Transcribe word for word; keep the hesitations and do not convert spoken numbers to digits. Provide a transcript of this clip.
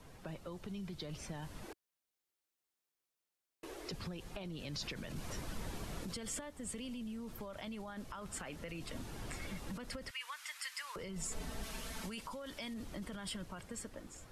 by opening the jalsa to play any instrument. Jalsat is really new for anyone outside the region. But what we wanted to do is we call in international participants.